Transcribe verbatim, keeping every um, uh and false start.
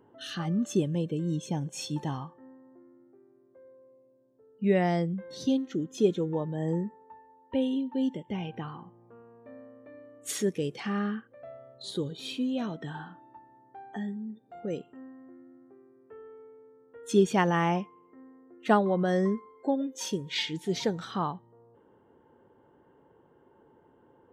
韩姐妹的意向祈祷。愿天主借着我们卑微的代祷，赐给他所需要的恩惠。接下来，让我们恭请十字圣号。